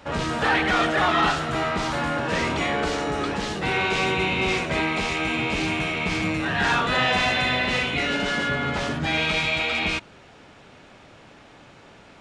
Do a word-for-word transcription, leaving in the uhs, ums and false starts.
Psychodrama! The use me. Now they use me.